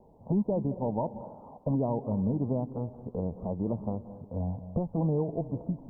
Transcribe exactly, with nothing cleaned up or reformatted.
Vind jij dit al wat om jouw uh, medewerkers, uh, vrijwilligers, uh, personeel op de fiets